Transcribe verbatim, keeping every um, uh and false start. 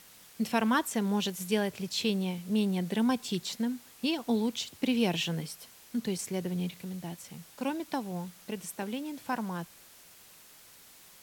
Информация может сделать лечение менее драматичным и улучшить приверженность, ну, то есть следование рекомендациям. Кроме того, предоставление информации